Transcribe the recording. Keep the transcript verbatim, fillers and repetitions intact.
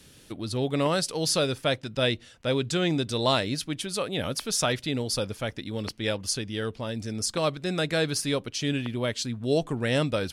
it was organised. Also, the fact that they, they were doing the delays, which was, you know, it's for safety, and also the fact that you want us to be able to see the aeroplanes in the sky. But then they gave us the opportunity to actually walk around those